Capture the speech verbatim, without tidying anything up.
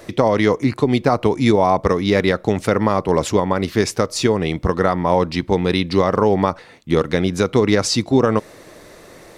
Il comitato Io Apro ieri ha confermato la sua manifestazione in programma oggi pomeriggio a Roma. Gli organizzatori assicurano